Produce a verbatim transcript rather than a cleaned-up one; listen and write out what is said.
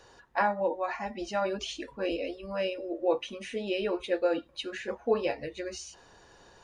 哎，我我还比较有体会耶，因为我我平时也有这个就是护眼的这个习